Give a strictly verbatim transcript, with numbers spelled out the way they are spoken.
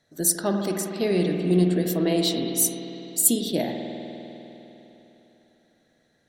this complex period of unit reformations. See here.